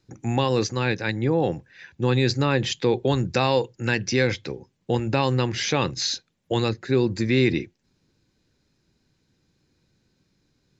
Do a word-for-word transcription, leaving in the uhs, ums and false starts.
мало знают о нем, но они знают, что он дал надежду, он дал нам шанс, он открыл двери.